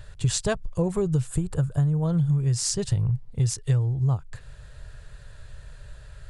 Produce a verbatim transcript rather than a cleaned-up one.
To step over the feet of anyone who is sitting is ill luck.